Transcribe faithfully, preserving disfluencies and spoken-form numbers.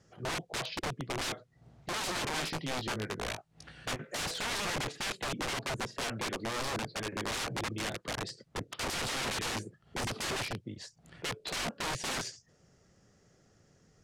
now questioning people that here's an information to use generative A I. And as soon as you have the first thing, you know, because the start date of your generative A I being the enterprise, the is, is the foundation piece. The third piece is